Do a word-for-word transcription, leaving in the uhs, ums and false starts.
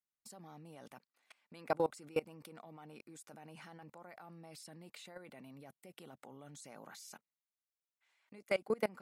Samaa mieltä, minkä vuoksi vietinkin omani ystäväni hänen poreammeessa Nick Sheridanin ja tekilapullon seurassa. Nyt ei kuitenkaan